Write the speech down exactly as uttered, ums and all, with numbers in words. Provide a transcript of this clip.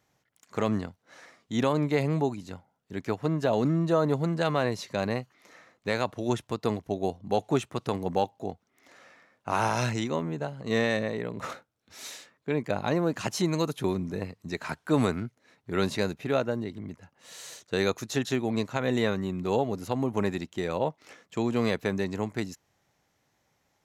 그럼요. 이런 게 행복이죠. 이렇게 혼자 온전히 혼자만의 시간에 내가 보고 싶었던 거 보고 먹고 싶었던 거 먹고 아 이겁니다. 예 이런 거. 그러니까 아니면 같이 있는 것도 좋은데 이제 가끔은 이런 시간도 필요하다는 얘기입니다. 저희가 구칠칠공님 카멜리아님도 모두 선물 보내드릴게요. 조우종의 에프엠 대행진 홈페이지